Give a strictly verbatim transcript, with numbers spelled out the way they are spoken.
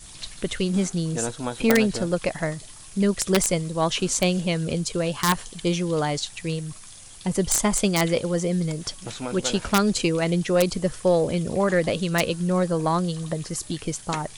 between his knees, fearing to look at her. Nooks listened while she sang him into a half-visualized dream, as obsessing as it was imminent, which he clung to and enjoyed to the full in order that he might ignore the longing than to speak his thought.